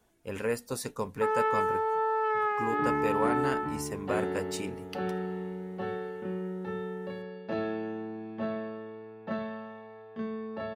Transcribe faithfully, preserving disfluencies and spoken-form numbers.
El resto se completa con recluta peruana y se embarca a Chile.